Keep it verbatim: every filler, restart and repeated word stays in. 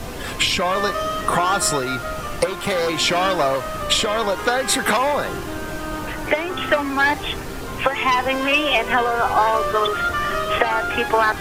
Charlotte Crossley, a k a. Charlo. Charlotte, thanks for calling. Thanks so much for having me, and hello to all those sad people out